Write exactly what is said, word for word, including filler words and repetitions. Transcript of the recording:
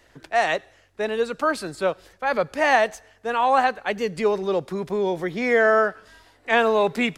pet than it is a person. So if I have a pet, then all I have to, I did deal with a little poo-poo over here and a little pee-pee